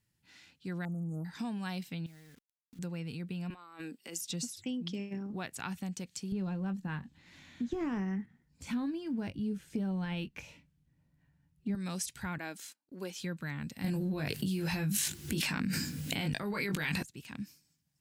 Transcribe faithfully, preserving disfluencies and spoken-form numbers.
you're running your home life and you're the way that you're being a mom is just Thank you. What's authentic to you. I love that. Yeah. Tell me what you feel like you're most proud of with your brand and what you have become and or what your brand has become.